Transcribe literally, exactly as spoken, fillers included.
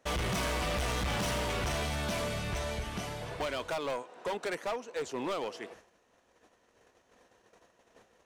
Bueno, Carlos, Concrete House es un nuevo, sí.